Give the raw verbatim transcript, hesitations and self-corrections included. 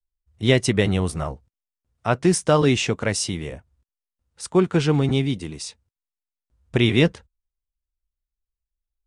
Я тебя не узнал. А ты стала еще красивее. Сколько же мы не виделись? Привет.